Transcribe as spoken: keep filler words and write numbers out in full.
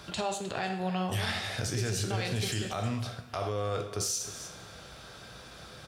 tausend Einwohner. Ja, das ist jetzt hört nicht viel an, aber das